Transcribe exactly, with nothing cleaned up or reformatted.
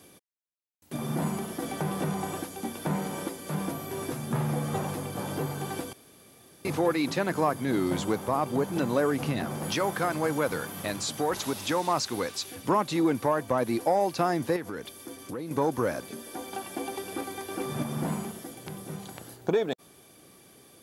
forty ten o'clock news with Bob Whitten and Larry Kemp, Joe Conway weather, and sports with Joe Moskowitz. Brought to you in part by the all-time favorite, Rainbow Bread. Good evening.